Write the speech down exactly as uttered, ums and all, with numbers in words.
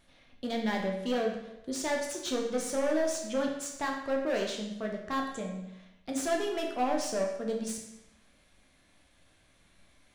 In another field, to substitute the soulless joint stock corporation for the captain, and so they make also for the dis-